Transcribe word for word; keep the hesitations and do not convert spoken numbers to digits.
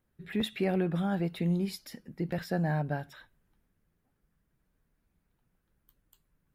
De plus, Pierre Lebrun avait une liste des personnes à abattre.